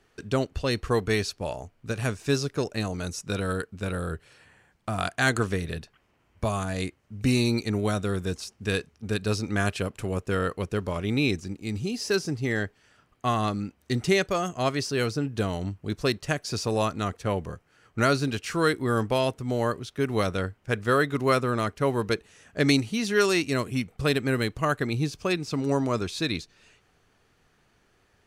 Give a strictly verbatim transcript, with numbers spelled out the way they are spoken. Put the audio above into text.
that don't play pro baseball, that have physical ailments that are that are uh, aggravated by being in weather that's that that doesn't match up to what their what their body needs. And, and he says in here, um, in Tampa, obviously I was in a dome. We played Texas a lot in October. When I was in Detroit, we were in Baltimore. It was good weather. Had very good weather in October. But, I mean, he's really, you know, he played at Minute Maid Park. I mean, he's played in some warm weather cities.